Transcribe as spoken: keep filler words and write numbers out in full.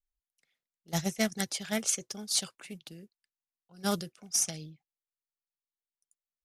La réserve naturelle s'étend sur plus de au nord de Ponceille.